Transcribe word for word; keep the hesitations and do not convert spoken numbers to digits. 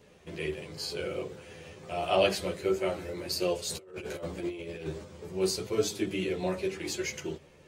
dating. So uh, Alex, my co-founder, and myself started a company. It was supposed to be a market research tool.